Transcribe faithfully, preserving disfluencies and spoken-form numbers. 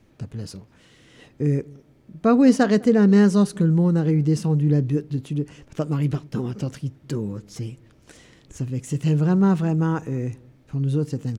T'appelais ça. Euh, ben oui, s'arrêter la messe lorsque le monde aurait eu descendu la butte dessus de tante Marie-Barton, tante Rita, tu sais. Ça fait que c'était vraiment, vraiment... Euh, pour nous autres, c'était une